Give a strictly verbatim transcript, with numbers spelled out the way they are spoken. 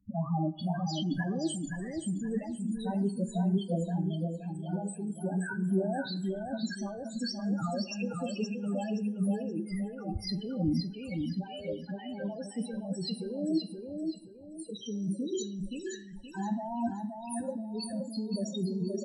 Ja, halt, ja, hast schon alles, alles, wahrscheinlich das angestellt haben, ja, das ist ja ein Gehör, Gehör, Schaus, das ist ein Ausdruck, das ist ein Weise, die Welt, zu gehen, zu gehen, weil, weil, aus sich immer zu gehen, ist schon gut, aber, aber, führt nicht dazu, dass du den Weg